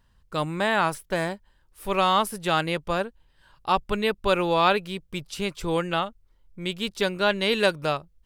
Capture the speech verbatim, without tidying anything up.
कम्मै आस्तै फ्रांस जाने पर अपने परोआर गी पिच्छें छोड़ना मिगी चंगा नेईं लगदा।